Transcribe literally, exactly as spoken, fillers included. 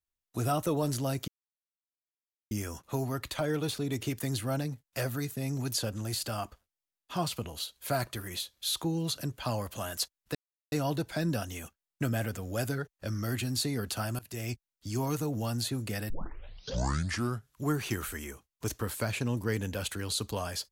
Without the ones like you, who work tirelessly to keep things running, everything would suddenly stop. Hospitals, factories, schools, and power plants, they, they all depend on you. No matter the weather, emergency, or time of day, you're the ones who get it. Grainger? We're here for you with professional-grade industrial supplies.